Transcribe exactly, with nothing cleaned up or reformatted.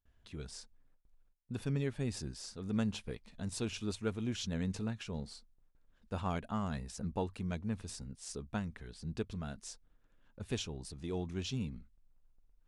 The familiar faces of the Menshevik and socialist revolutionary intellectuals, the hard eyes and bulky magnificence of bankers and diplomats, officials of the old regime,